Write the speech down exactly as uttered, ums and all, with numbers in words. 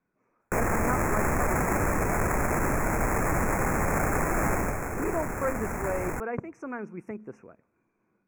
We don't pray this way, but I think sometimes we think this way.